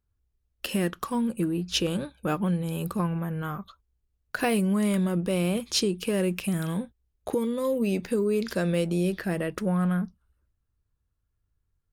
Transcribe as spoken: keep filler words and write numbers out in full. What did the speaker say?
Ket kong i wi ceng wek oneni kong manok. Ka ingweye maber ci iketo i keno kun nongo wii pe wil ka medo iye kede atwana.